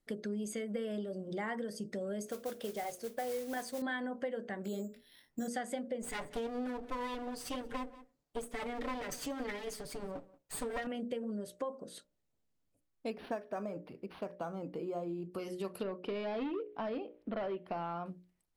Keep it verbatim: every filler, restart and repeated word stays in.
que tú dices de los milagros y todo esto, porque ya esto es más humano, pero también nos hacen pensar que no podemos siempre estar en relación a eso, sino solamente unos pocos. Exactamente, exactamente. Y ahí, pues yo creo que ahí, ahí radica